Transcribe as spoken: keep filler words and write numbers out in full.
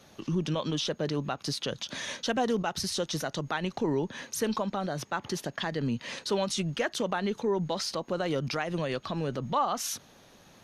who do not know Shepherd Hill Baptist Church, Shepherd Hill Baptist Church is at Obanikoro, same compound as Baptist Academy. So once you get to Obanikoro bus stop, whether you're driving or you're coming with a bus,